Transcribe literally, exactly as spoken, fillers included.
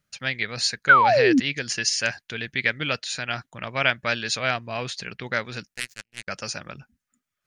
mängivasse Go Ahead Eaglesisse tuli pigem üllatusena, kuna varem pallis Ojamaa Austria tugevuselt teisel liiga tasemel.